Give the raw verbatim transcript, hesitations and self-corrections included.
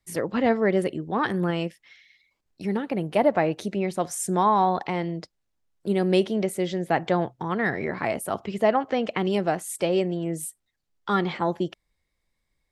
or whatever it is that you want in life, you're not going to get it by keeping yourself small and, you know, making decisions that don't honor your highest self. Because I don't think any of us stay in these unhealthy